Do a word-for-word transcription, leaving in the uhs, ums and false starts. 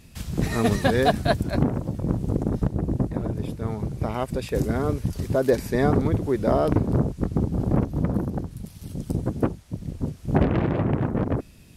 Vamos ver. Elas estão... A tarrafa está chegando e está descendo, muito cuidado.